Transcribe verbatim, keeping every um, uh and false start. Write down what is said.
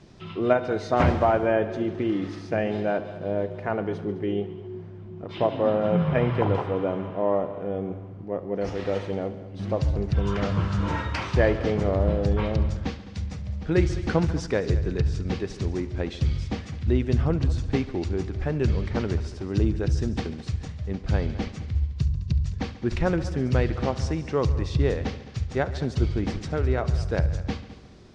letters signed by their G Ps saying that uh, cannabis would be a proper uh, painkiller for them, or um, wh whatever it does, you know, stops them from uh, shaking, or uh, you know. Police have confiscated the list of medicinal weed patients, leaving hundreds of people who are dependent on cannabis to relieve their symptoms in pain. With cannabis to be made a Class C drug this year, the actions of the police are totally out of step.